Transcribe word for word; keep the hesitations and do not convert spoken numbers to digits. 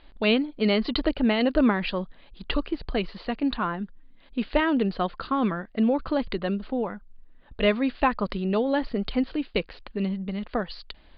When, in answer to the command of the marshal, he took his place a second time, he found himself calmer and more collected than before, but every faculty no less intensely fixed than it had been at first.